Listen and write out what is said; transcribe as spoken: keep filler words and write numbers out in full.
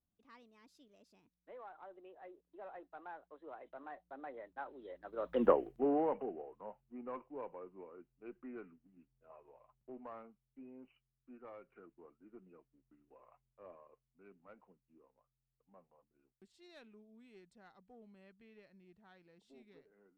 ထားတွေများရှိလဲရှင်။没有啊，阿弟你哎，依家哎斑马，我说哎斑马斑马人打乌人，那个真多。我我不报喏，你那个把说你毕业路易伢子啊，我们边边他车过，你个你要不比话啊，你蛮恐惧啊嘛，蛮蛮没有。ရှိတဲ့လူဦးရေထအပုံမဲပေးတဲ့အနေထားကြီးလည်းရှိခဲ့